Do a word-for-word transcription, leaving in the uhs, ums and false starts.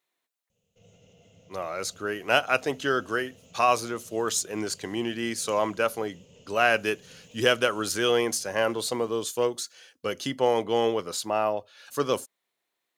No, that's great. And I, I think you're a great positive force in this community. So I'm definitely glad that you have that resilience to handle some of those folks, but keep on going with a smile. For the